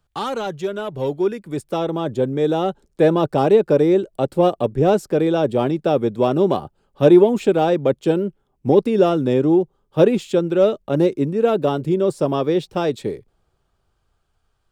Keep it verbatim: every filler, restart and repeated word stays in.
આ રાજ્યના ભૌગોલિક વિસ્તારમાં જન્મેલા, તેમાં કાર્ય કરેલ અથવા અભ્યાસ કરેલા જાણીતા વિદ્વાનોમાં હરિવંશરાય બચ્ચન, મોતીલાલ નેહરુ, હરીશ ચંદ્ર અને ઇન્દિરા ગાંધીનો સમાવેશ થાય છે.